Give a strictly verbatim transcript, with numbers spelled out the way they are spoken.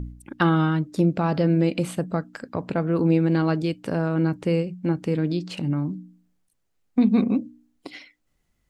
A tím pádem my i se pak opravdu umíme naladit na ty, na ty rodiče, no.